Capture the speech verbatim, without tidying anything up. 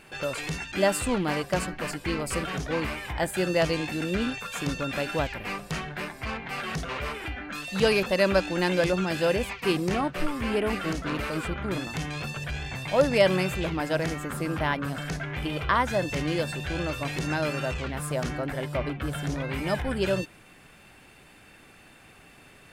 La suma de casos positivos en Jujuy asciende a veintiún mil cincuenta y cuatro. Y hoy estarán vacunando a los mayores que no pudieron cumplir con su turno. Hoy viernes, los mayores de sesenta años que hayan tenido su turno confirmado de vacunación contra el COVID diecinueve y no pudieron